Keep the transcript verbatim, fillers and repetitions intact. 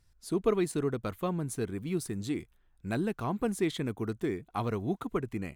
சூப்பர்வைசரோட performance review செஞ்சு நல்ல காம்பென்சேஷன கொடுத்து அவர ஊக்கப்படுத்தினேன்.